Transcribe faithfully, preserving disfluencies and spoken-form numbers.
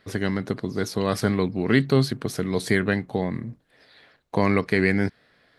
Básicamente, pues de eso hacen los burritos y pues se los sirven con, con lo que vienen.